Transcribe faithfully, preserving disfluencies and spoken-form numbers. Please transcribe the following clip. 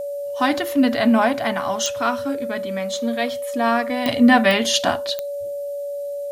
Heute findet erneut eine Aussprache über die Menschenrechtslage in der Welt statt.